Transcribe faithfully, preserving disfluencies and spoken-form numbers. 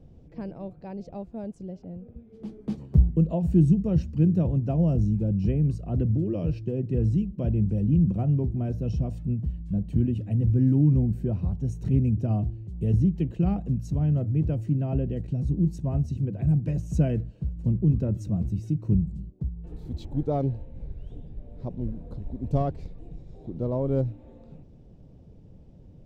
kann auch gar nicht aufhören zu lächeln. Und auch für Supersprinter und Dauersieger James Adebola stellt der Sieg bei den Berlin-Brandenburg-Meisterschaften natürlich eine Belohnung für hartes Training dar. Er siegte klar im zweihundert Meter Finale der Klasse U zwanzig mit einer Bestzeit von unter zwanzig Sekunden. Fühlt sich gut an, hab einen guten Tag, gute Laune.